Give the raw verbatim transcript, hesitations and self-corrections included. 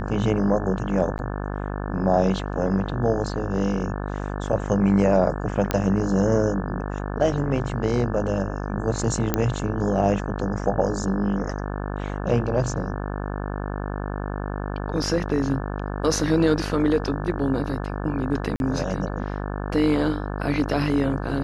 veja nenhuma gota de álcool. Mas, tipo, é muito bom você ver sua família confraternizando, levemente bêbada, e você se divertindo lá, escutando um forrozinho. É engraçado. Com certeza. Nossa, reunião de família é tudo de bom, né, velho? Tem comida, tem música, É, não, tem a, a gente arriando, cara.